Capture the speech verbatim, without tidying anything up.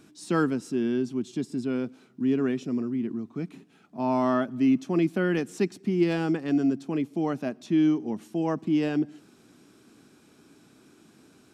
services, which just as a reiteration, I'm going to read it real quick, are the twenty-third at six p.m. and then the twenty-fourth at two or four p.m.